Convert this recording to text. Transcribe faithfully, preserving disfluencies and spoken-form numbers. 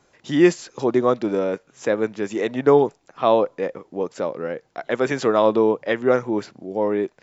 he is holding on to the seven jersey and you know how that works out right ever since Ronaldo everyone who's wore it